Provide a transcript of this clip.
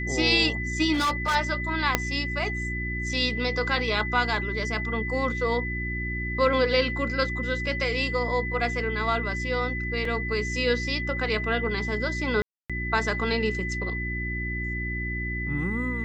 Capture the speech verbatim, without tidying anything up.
Si, O, si no paso con las CIFEX, sí me tocaría pagarlo, ya sea por un curso, por un- el, cur- los cursos que te digo, o por hacer una evaluación, pero pues sí o sí tocaría por alguna de esas dos, si no pasa con el IFETS Pro. mm,